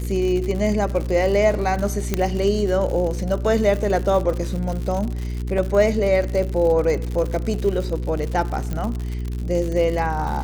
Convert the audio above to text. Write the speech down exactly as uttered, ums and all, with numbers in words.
si tienes la oportunidad de leerla, no sé si la has leído, o si no puedes leértela toda porque es un montón, pero puedes leerte por, por capítulos o por etapas, ¿no? Desde la